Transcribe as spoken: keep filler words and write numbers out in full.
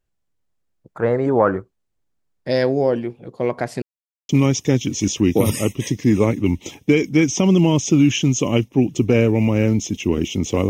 O creme e o óleo. É, o óleo. Eu coloco assim. Some nice gadgets this week. I, I particularly like them. They're, they're, some of them are solutions that I've brought to bear on my own situation. So I